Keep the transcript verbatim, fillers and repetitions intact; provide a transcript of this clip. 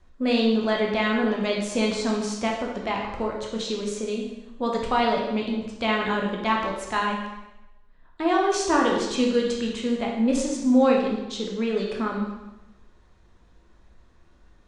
laying the letter down on the red sandstone step of the back porch where she was sitting, while the twilight rained down out of a dappled sky. I always thought it was too good to be true that Missus Morgan should really come.